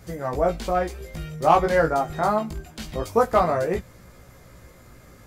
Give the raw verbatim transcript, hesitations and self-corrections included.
our website, robinair dot com, or click on our